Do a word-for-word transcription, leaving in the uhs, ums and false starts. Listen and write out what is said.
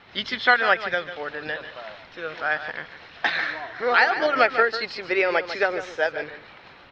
YouTube started in like two thousand four, didn't it? two thousand five. I uploaded my first YouTube video in like two thousand seven.